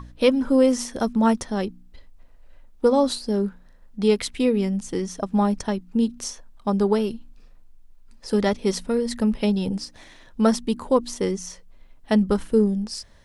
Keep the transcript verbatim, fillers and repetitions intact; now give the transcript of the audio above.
Him who is of my type will also the experiences of my type meets on the way, so that his first companions must be corpses and buffoons,